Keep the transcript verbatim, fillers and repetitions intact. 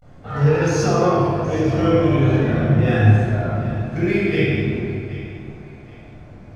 Yes, sir. Yes. Good evening.